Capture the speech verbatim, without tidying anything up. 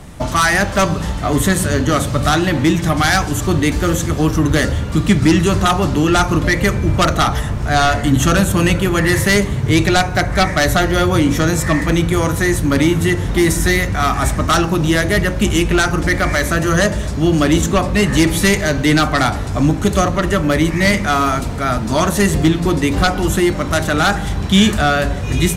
मौका आया तब उसे जो अस्पताल ने बिल थमाया उसको देखकर उसके होश उड़ गए, क्योंकि बिल जो था वो दो लाख रुपए के ऊपर था। इंश्योरेंस होने की वजह से एक लाख तक का पैसा जो है वो इंश्योरेंस कंपनी की ओर से इस मरीज के इससे अस्पताल को दिया गया, जबकि एक लाख रुपए का पैसा जो है वो मरीज को अपने जेब से देना पड़ा। मुख्य तौर पर जब मरीज ने गौर से इस बिल को देखा तो उसे ये पता चला कि जिस